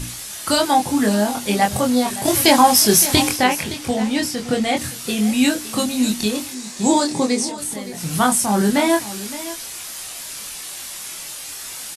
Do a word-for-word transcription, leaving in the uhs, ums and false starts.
Comme en couleur est la première conférence spectacle pour mieux se connaître et mieux communiquer. Vous retrouvez sur scène Vincent Lemaire,